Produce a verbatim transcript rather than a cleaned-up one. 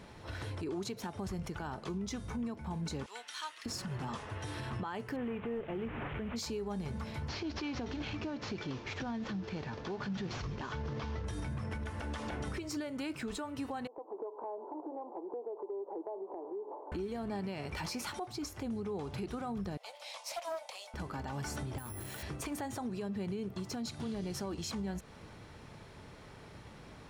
이 오십사 퍼센트가 음주폭력 범죄로 파악됐습니다. 마이클 리드 앨리스 스프링스 시의원은 실질적인 해결책이 필요한 상태라고 강조했습니다. 퀸즐랜드의 교정기관에서 부족한 청소년 범죄자들의 절반 이상이 일 년 안에 다시 사법 시스템으로 되돌아온다는 새로운 데이터가 나왔습니다. 생산성위원회는 이천십구 년에서 이십 년